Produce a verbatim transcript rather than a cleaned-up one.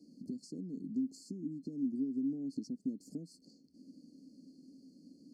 personnes. Donc ce week-end, gros événement, c'est Championnat de France.